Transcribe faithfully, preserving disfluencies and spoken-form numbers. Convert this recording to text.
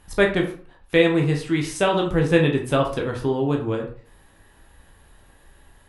aspect of family history seldom presented itself to Ursula Winwood.